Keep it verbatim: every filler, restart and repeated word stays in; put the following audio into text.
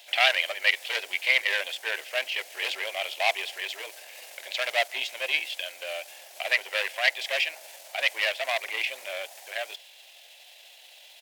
Timing, and let me make it clear that we came here in a spirit of friendship for Israel, not as lobbyists for Israel, a concern about peace in the Mideast. And uh, I think it was a very frank discussion. I think we have some obligation uh, to have this